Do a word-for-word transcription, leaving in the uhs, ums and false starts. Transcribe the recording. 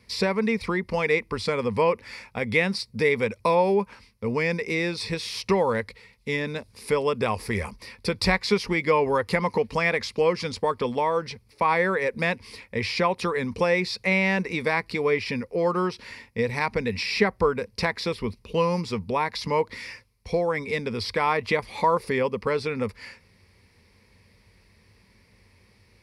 seventy-three point eight percent of the vote against David O. The win is historic in Philadelphia. To Texas we go, where a chemical plant explosion sparked a large fire. It meant a shelter in place and evacuation orders. It happened in Shepherd, Texas, with plumes of black smoke pouring into the sky. Jeff Harfield, the president of